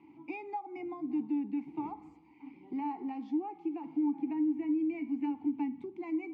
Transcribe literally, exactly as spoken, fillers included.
énormément de, de, de force. La, la joie qui va, qui va nous animer, elle vous accompagne toute l'année.